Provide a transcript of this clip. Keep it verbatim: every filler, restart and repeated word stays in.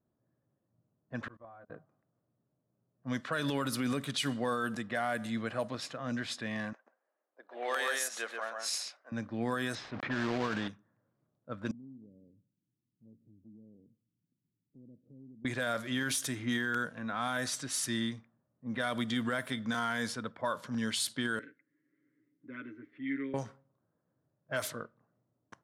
and provided. And we pray, Lord, as we look at your word, that God, you would help us to understand the glorious difference and the glorious superiority of the new way versus the old. Lord, I pray that we'd have ears to hear and eyes to see. And God, we do recognize that apart from your Spirit, that is a futile effort.